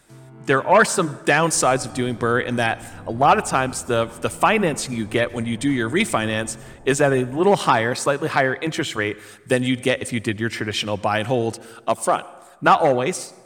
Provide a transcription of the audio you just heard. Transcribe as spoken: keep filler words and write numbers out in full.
There are some downsides of doing B R R R in that a lot of times the, the financing you get when you do your refinance is at a little higher, slightly higher interest rate than you'd get if you did your traditional buy and hold up front. Not always.